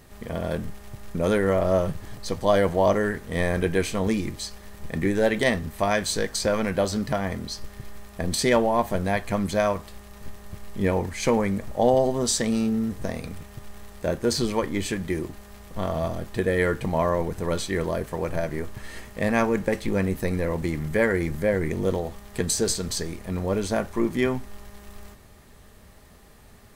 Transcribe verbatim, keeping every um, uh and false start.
uh, another uh, supply of water and additional leaves. And do that again, five, six, seven, a dozen times. And see how often that comes out, you know, showing all the same thing. That this is what you should do uh, today or tomorrow with the rest of your life or what have you. And I would bet you anything there will be very, very little consistency. And what does that prove you?